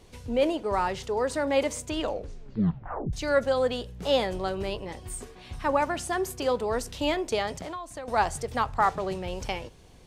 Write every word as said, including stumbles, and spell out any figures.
Many garage doors are made of steel, durability and low maintenance. However, some steel doors can dent and also rust if not properly maintained.